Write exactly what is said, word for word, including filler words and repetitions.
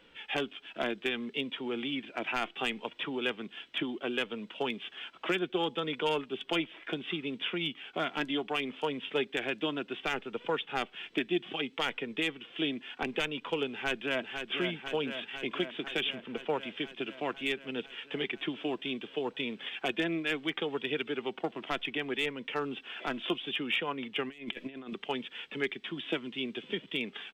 help uh, them into a lead at half-time of two eleven to eleven points. Credit though Donegal, despite conceding three, uh, Andy O'Brien finds like they had done at the start of the first half, they did fight back, and David Flynn and Danny Cullen had uh, had three uh, points had, uh, in quick uh, succession uh, from the forty-fifth uh, to the forty-eighth minute to make it two fourteen to fourteen. Uh, then uh, Wicklow were to hit a bit of a purple patch again with Eamon Kearns and substitute Shawnee Germain getting in on the points to make it two seventeen to fifteen.